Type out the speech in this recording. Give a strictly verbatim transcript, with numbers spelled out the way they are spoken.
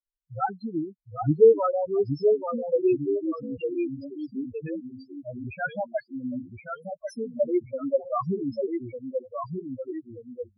राज्य विजयवाड़ा में विजयवाड़ा विशाखापट्टनम विशाखापट्टनम बड़े जंगल राहुल बड़े जंगल राहुल बड़े जंगल